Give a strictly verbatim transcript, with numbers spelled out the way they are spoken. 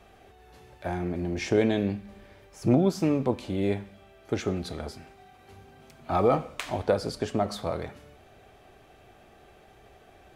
ähm, in einem schönen, smoothen Bouquet verschwimmen zu lassen. Aber auch das ist Geschmacksfrage.